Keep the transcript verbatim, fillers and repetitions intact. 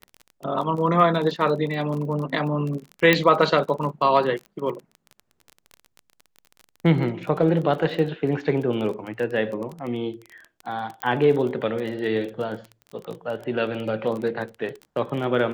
আহ, আমার মনে হয় না যে সারাদিনে এমন কোনো এমন ফ্রেশ বাতাস আর কখনো পাওয়া যায়, কি বলো? হম হম সকালের বাতাসের ফিলিংসটা কিন্তু অন্যরকম, এটা যাই বলো। আমি আহ, আগে বলতে পারো এই যে ক্লাস কত ক্লাস ইলেভেন বা টুয়েলভে থাকতে, তখন আবার